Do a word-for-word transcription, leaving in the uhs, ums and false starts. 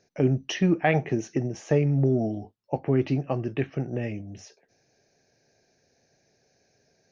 owned two anchors in the same mall, operating under different names.